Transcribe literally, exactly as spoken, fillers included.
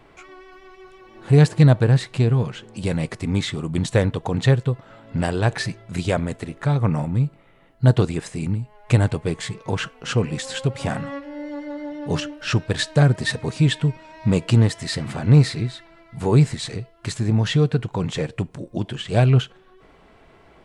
Χρειάστηκε να περάσει καιρός για να εκτιμήσει ο Ρουμπινστάιν το κοντσέρτο, να αλλάξει διαμετρικά γνώμη, να το διευθύνει και να το παίξει ως σολίστ στο πιάνο. Ως σούπερστάρ της εποχής του, με εκείνες τις εμφανίσεις, βοήθησε και στη δημοσιότητα του κοντσέρτου που ούτως ή άλλως